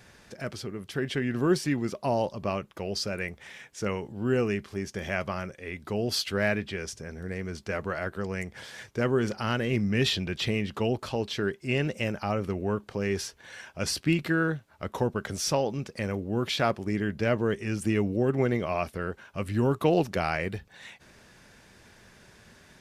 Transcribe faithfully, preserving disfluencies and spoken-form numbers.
episode of Trade Show University was all about goal setting. So really pleased to have on a goal strategist, and her name is Deborah Eckerling. Deborah is on a mission to change goal culture in and out of the workplace. A speaker, a corporate consultant, and a workshop leader, Deborah is the award-winning author of Your Goal Guide